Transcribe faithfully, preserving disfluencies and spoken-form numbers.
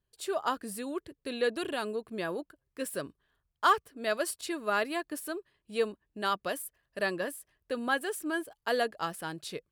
چھُ اکھ زیوٗٹھ تہٕ لیٛۆدُر رنٛگُک مٮ۪وُک قٕسم اتھ مٮ۪وَس چھِ واریاہ قٕسم یم ناپس، رنٛگس تہٕ مزس منٛز الگ آسان چھِ ۔